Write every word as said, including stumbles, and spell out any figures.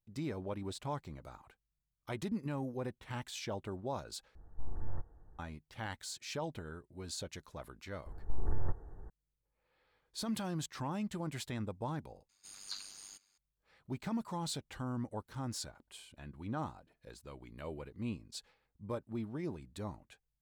idea what he was talking about. I didn't know what a tax shelter was. My tax shelter was such a clever joke. Sometimes trying to understand the Bible, we come across a term or concept, and we nod as though we know what it means, but we really don't.